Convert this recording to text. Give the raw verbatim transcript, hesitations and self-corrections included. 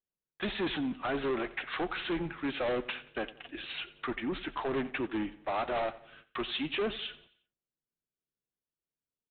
This is an isoelectric focusing result that is produced according to the WADA procedures.